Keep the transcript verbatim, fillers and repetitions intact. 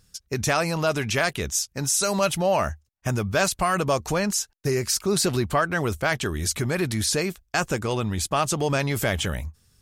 Italian leather jackets, and so much more. And the best part about Quince, they exclusively partner with factories committed to safe, ethical, and responsible manufacturing.